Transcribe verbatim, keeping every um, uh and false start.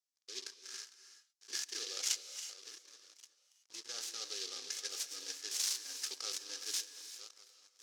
istiyorlar. Migrasyona dayılanmış. Aslında nefes, yani çok az nefes